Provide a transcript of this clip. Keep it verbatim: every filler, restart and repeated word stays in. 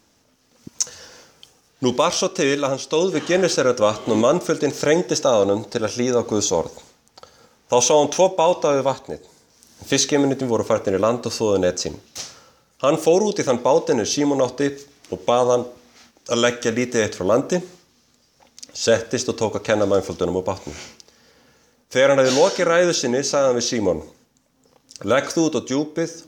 Nú bar svo til að hann stóð við Genesaretvatn og mannfjöldinn þrengdist að honum til að hlýða á Guðs orð. Þá sá hann tvo báta við vatnið. Fiskimennirnir voru farnir í land og þvoðu net sín. Hann fór út í þann bátinn er Símon átti og bað hann að leggja lítið eitt frá landi, settist og tók að kenna mannfjöldunum á bátnum. Þegar hann hefði lokið ræðu sinni, sagði hann við Símon: Legg þú út á djúpið